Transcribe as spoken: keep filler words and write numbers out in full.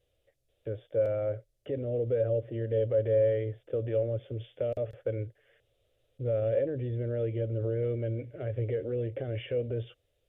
just uh, getting a little bit healthier day by day, still dealing with some stuff, and the energy's been really good in the room, and I think it really kind of showed this